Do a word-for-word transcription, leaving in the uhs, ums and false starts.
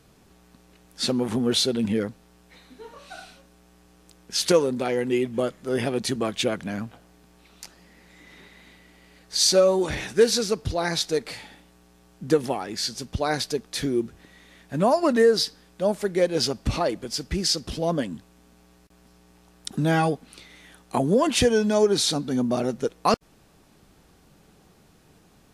some of whom are sitting here. Still in dire need, but they have a two-buck chuck now. So this is a plastic device. It's a plastic tube. And all it is, don't forget, is a pipe. It's a piece of plumbing. Now, I want you to notice something about it that